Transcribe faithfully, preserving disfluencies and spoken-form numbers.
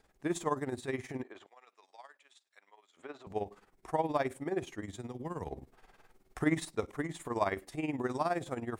This organization is one of the largest and most visible pro-life ministries in the world. Priest, the Priest for Life team relies on your